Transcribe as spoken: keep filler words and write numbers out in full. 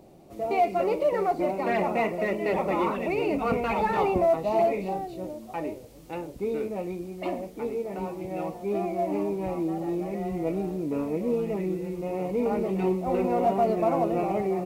Stefani, tu non mi cercato. Aspetta, aspetta, aspetta. Allez, un, deux. Non ho pas de parole.